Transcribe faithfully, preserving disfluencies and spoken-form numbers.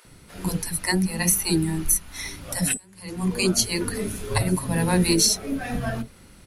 ngo Tuff Gang yarasenyutse, Tuff Gang harimo urwikekwe, ariko barababeshya.